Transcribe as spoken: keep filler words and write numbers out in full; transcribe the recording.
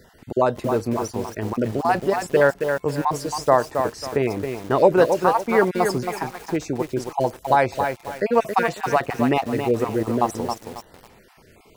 blood to those muscles. And when the blood gets there, those muscles start to expand. Now, over the top of your muscles, you have tissue which is called fascia. Think of fascia as like a net that goes over your muscles.